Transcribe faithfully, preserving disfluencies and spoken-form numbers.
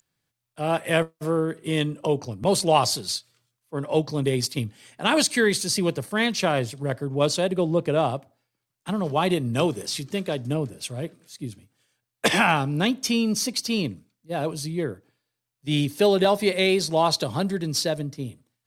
uh, ever in Oakland, most losses for an Oakland A's team. And I was curious to see what the franchise record was, so I had to go look it up. I don't know why I didn't know this. You'd think I'd know this, right? Excuse me. nineteen sixteen. Yeah, that was the year. The Philadelphia A's lost one hundred seventeen.